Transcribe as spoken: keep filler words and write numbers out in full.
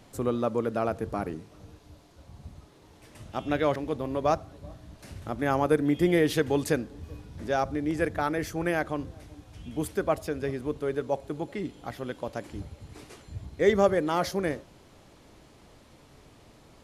রাসূলুল্লাহ বলে দাঁড়াতে পারি। আপনাকে অসংখ্য ধন্যবাদ। আপনি আমাদের মিটিংয়ে এসে বলছেন যে আপনি নিজের কানে শুনে এখন বুঝতে পারছেন যে হিজবুত তওহীদের বক্তব্য কি, আসলে কথা কি। এইভাবে না শুনে